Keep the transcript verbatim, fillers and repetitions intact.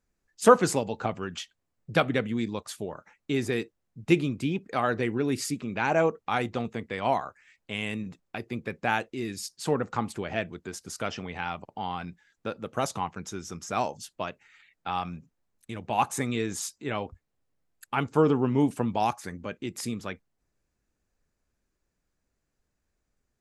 surface level coverage W W E looks for. Is it digging deep? Are they really seeking that out? I don't think they are. And I think that that is sort of comes to a head with this discussion we have on the, the press conferences themselves. But, um, you know, boxing is, you know, I'm further removed from boxing, but it seems like